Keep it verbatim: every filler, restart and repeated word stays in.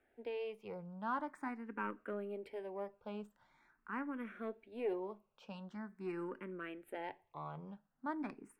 days you're not excited about going into the workplace, I want to help you change your view and mindset on Mondays.